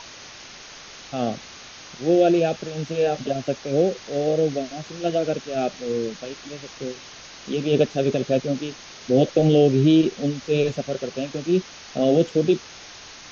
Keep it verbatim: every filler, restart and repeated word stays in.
हाँ, वो वाली आप ट्रेन से आप जा सकते हो, और वहाँ शिमला जा करके आप बाइक ले सकते हो। ये भी एक अच्छा विकल्प है, क्योंकि बहुत कम लोग ही उनसे सफ़र करते हैं, क्योंकि अ, वो छोटी